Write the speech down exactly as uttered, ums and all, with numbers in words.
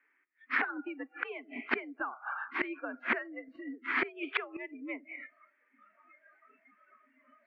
上帝的殿建造是一个真人是新约旧约里面